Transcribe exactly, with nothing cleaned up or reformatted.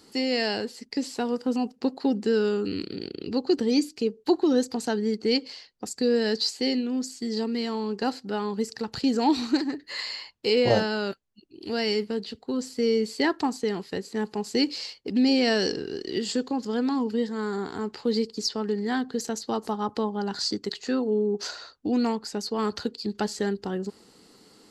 C'est euh, c'est que ça représente beaucoup de, beaucoup de risques et beaucoup de responsabilités. Parce que, euh, tu sais, nous, si jamais on gaffe, ben, on risque la prison. Et Ouais. euh, ouais, bah, du coup, c'est, c'est à penser, en fait. C'est à penser. Mais euh, je compte vraiment ouvrir un, un projet qui soit le mien, que ça soit par rapport à l'architecture ou, ou non, que ça soit un truc qui me passionne, par exemple.